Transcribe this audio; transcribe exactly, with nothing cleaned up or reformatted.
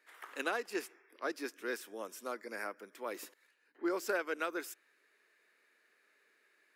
And I just, I just dressed once, not going to happen twice. We also have another